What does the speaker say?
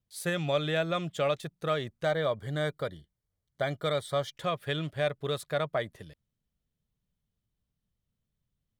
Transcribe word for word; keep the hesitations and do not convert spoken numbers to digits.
ସେ ମଲୟାଲମ ଚଳଚ୍ଚିତ୍ର 'ଇତା'ରେ ଅଭିନୟ କରି ତାଙ୍କର ଷଷ୍ଠ ଫିଲ୍ମଫେୟାର ପୁରସ୍କାର ପାଇଥିଲେ ।